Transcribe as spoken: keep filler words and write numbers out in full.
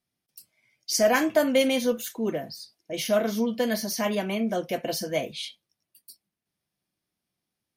Seran també més obscures, això resulta necessàriament del que precedeix.